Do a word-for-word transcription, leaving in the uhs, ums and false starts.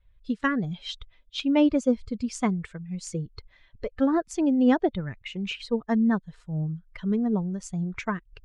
He vanished. She made as if to descend from her seat, but glancing in the other direction she saw another form coming along the same track.